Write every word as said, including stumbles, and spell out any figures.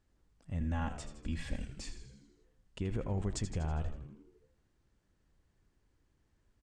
and not be faint. Give it over to God.